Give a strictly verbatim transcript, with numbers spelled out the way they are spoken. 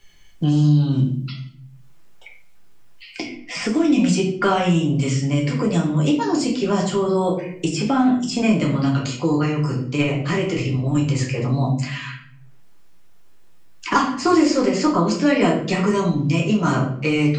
うん。すごいね、短いんですね。特にあの、今の時期はちょうど一番一年でもなんか気候が良くって、晴れてる日も多いんですけれども。あ、そうです、そうです。そうか、オーストラリア逆だもんね。今、えっ